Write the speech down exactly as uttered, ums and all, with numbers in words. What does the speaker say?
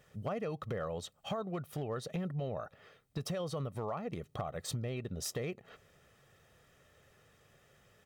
white oak barrels, hardwood floors, and more. Details on the variety of products made in the state